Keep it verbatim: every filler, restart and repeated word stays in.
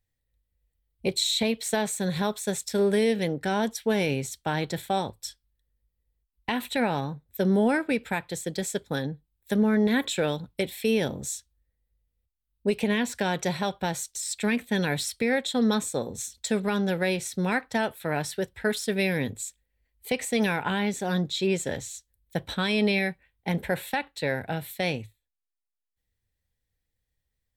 It shapes us and helps us to live in God's ways by default. After all, the more we practice a discipline, the more natural it feels. We can ask God to help us strengthen our spiritual muscles to run the race marked out for us with perseverance, fixing our eyes on Jesus, the pioneer and perfecter of faith.